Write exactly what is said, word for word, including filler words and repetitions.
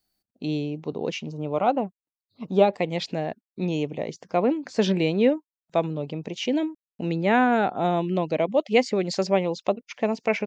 и буду очень за него рада. Я, конечно, не являюсь таковым, к сожалению, по многим причинам. У меня, а, много работы. Я сегодня созванивалась с подружкой, она спрашивает: